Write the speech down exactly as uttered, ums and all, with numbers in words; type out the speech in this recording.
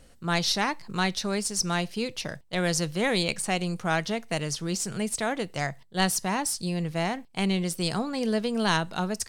My Shack, My Choices, My Future. There is a very exciting project that has recently started there, L'Espace Univers, and it is the only living lab of its